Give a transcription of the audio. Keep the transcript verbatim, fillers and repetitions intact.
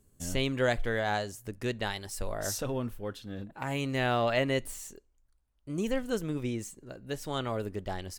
Yeah. Same director as The Good Dinosaur. So unfortunate. I know, and it's neither of those movies, this one or The Good Dinosaur,